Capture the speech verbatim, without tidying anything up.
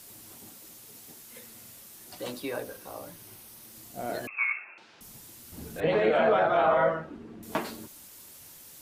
Thank you, Hybrid Power. All right. Thank you, Hybrid Power.